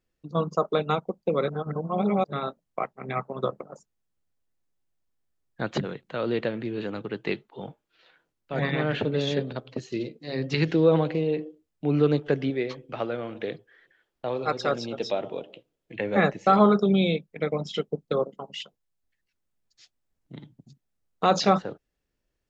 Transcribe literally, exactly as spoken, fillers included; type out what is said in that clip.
যখন সাপ্লাই না করতে পারে না পার্টনার নেওয়ার কোনো দরকার আছে। আচ্ছা ভাই, তাহলে এটা আমি বিবেচনা করে দেখবো। হ্যাঁ পার্টনার হ্যাঁ আসলে নিশ্চয়ই। ভাবতেছি, আহ, যেহেতু আমাকে মূলধন একটা দিবে ভালো অ্যামাউন্টে, তাহলে আচ্ছা হয়তো আমি আচ্ছা নিতে আচ্ছা। পারবো আর কি। এটাই হ্যাঁ ভাবতেছি আমি। তাহলে তুমি এটা কনসিডার করতে পারো, সমস্যা নেই। হুম, আচ্ছা। আচ্ছা।